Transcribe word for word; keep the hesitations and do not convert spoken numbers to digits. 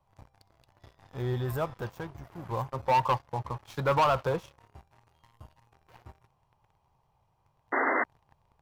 Et les herbes, t'as check du coup ou pas? Non, pas encore, pas encore. Je fais d'abord la pêche.